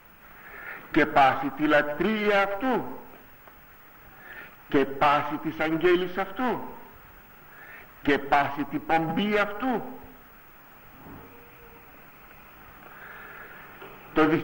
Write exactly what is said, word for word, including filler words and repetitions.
και πάση τη λατρεία αυτού και πάση της αγγέλης αυτού και πάση την πομπή αυτού. Το